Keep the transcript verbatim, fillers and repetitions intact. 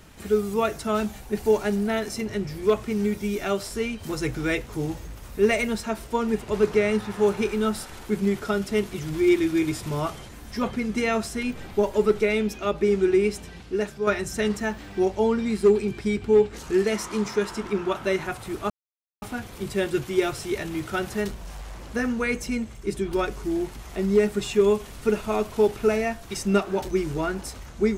for the right time before announcing and dropping new D L C was a great call. Letting us have fun with other games before hitting us with new content is really really smart. Dropping D L C while other games are being released left, right and centre will only result in people less interested in what they have to offer in terms of D L C and new content. Then waiting is the right call, and yeah, for sure, for the hardcore player, it's not what we want. We